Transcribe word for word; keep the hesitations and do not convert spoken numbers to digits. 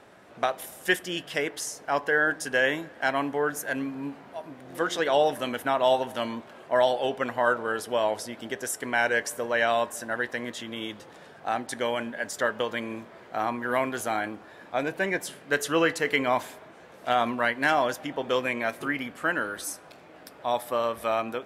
about fifty capes out there today, add-on boards, and virtually all of them, if not all of them, are all open hardware as well. So you can get the schematics, the layouts, and everything that you need um, to go and, and start building um, your own design. And the thing that's, that's really taking off um, right now is people building uh, three D printers off of um, the,